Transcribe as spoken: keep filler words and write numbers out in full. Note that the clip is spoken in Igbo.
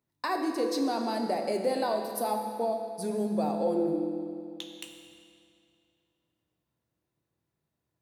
Adichie Chimamanda edeela ọtụtụ akwụkwọ zuru mba ọnụ.